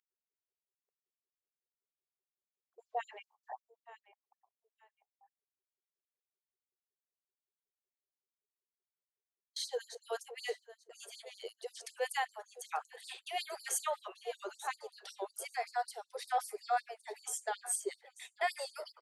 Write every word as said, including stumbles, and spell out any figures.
是的是的，我特别理解你，就是特别赞同你讲的。因为如果像我们那样的话，你的头基本上全部是要扶在外面才可以洗澡器。那你如果